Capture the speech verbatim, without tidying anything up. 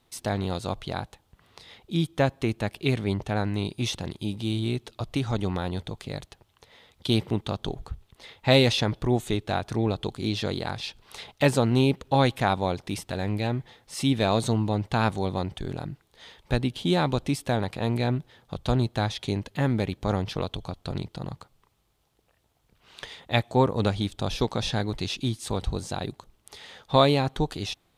tisztelni az apját. Így tettétek érvénytelenné Isten igéjét a ti hagyományotokért. Képmutatók. Helyesen profétált rólatok Ézsaiás. Ez a nép ajkával tisztel engem, szíve azonban távol van tőlem. Pedig hiába tisztelnek engem, ha tanításként emberi parancsolatokat tanítanak. Ekkor odahívta a sokaságot, és így szólt hozzájuk. Halljátok, és